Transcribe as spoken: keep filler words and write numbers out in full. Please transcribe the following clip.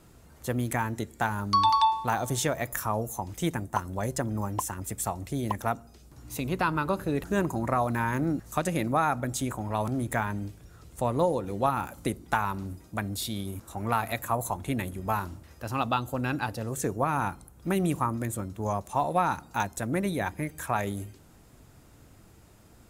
จะมีการติดตาม ไลน์ Official Account ของที่ต่างๆไว้จำนวนสามสิบสองที่นะครับสิ่งที่ตามมาก็คือเพื่อนของเรานั้นเขาจะเห็นว่าบัญชีของเรามีการ follow หรือว่าติดตามบัญชีของ ไลน์ Account ของที่ไหนอยู่บ้างแต่สำหรับบางคนนั้นอาจจะรู้สึกว่าไม่มีความเป็นส่วนตัวเพราะว่าอาจจะไม่ได้อยากให้ใคร